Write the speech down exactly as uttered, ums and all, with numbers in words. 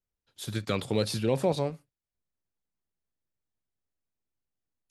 C'était un traumatisme de l'enfance, hein.